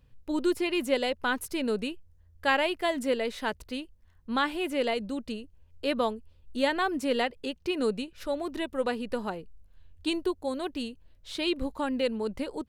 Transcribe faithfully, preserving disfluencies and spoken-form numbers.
পুদুচেরি জেলায় পাঁচটি নদী, কারাইকাল জেলায় সাতটি, মাহে জেলায় দুটি এবং ইয়ানাম জেলার একটি নদী সমুদ্রে প্রবাহিত হয়, কিন্তু কোনোটিই সেই ভূখণ্ডের মধ্যে উৎপত্তি হয়নি।